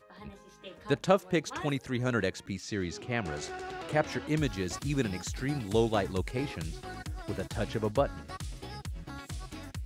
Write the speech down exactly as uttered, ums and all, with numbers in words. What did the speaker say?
The ToughPix twenty-three hundred X P series cameras capture images even in extreme low-light locations with a touch of a button.